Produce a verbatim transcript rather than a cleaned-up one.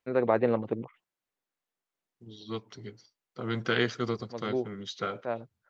تساندك بعدين لمّا تكبر. بالضبط كده. طَب أنت إيه خططك طيب في مضبوط، المستقبل؟ فعلًا.